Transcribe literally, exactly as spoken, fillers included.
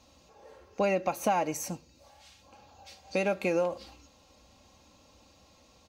Puede pasar eso. Pero quedó